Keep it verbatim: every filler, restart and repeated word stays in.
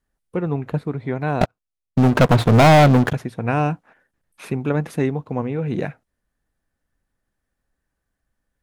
pero nunca surgió nada. Nunca pasó nada, nunca se hizo nada. Simplemente seguimos como amigos y ya.